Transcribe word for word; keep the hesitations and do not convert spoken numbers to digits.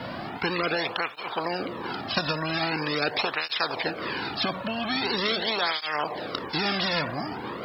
ပင်မတဲ့ကလုံးဆက်သွယ်ရနေရဖြစ်တဲ့ဆက်တဲ့ဆိုပူပြီးအရေးကြီးတာတော့ရင်းပြဲပေါ့